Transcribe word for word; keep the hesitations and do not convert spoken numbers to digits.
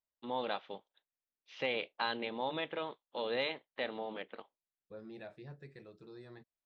Termógrafo. C, anemómetro o D, termómetro. Pues mira, fíjate que el otro día me